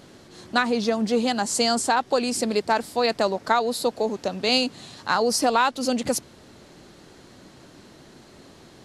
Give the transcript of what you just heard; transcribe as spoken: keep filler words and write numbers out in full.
Na região de Renascença, a Polícia Militar foi até o local, o Socorro também. Os relatos onde que as